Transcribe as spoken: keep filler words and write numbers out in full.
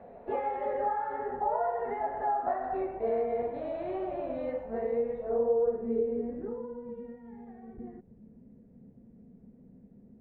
слышу, вижу.